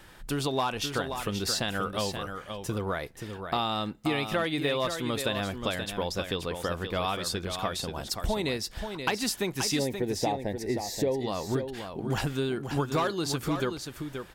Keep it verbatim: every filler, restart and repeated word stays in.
There's a lot of strength from the center over to the right. To the right. Um, you know, you could argue they lost their most dynamic player in Sproles. That feels like forever ago. Obviously, there's Carson Wentz. Point is, I just think the ceiling for this offense is so low. Whether, regardless of who they're